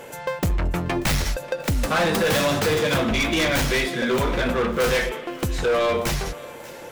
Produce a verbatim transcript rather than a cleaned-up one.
Hi, this is a demonstration of D T M S based load control project. So